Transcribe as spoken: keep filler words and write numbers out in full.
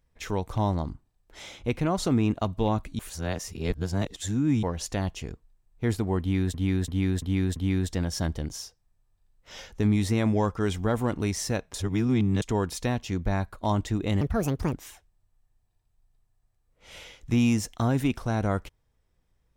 natural column. It can also mean a block or a statue. Here's the word used, used, used, used, used in a sentence. The museum workers reverently set the stored statue back onto an imposing plinth. These ivy-clad arch